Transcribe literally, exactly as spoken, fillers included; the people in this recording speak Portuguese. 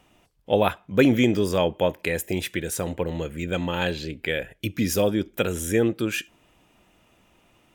Olá, bem-vindos ao podcast Inspiração para uma Vida Mágica, episódio trezentos.